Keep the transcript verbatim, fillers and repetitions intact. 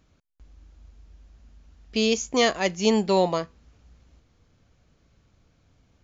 песня один дома